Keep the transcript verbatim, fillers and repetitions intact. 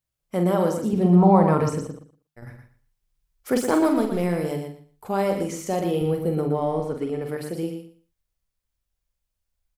And that was even more noticeable. For someone like Marion, quietly studying within the walls of the university,